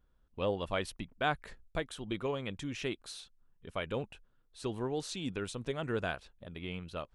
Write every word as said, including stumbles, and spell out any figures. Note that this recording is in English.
Well, if I speak back, Pikes will be going in two shakes. If I don't, Silver will see there's something under that, and the game's up.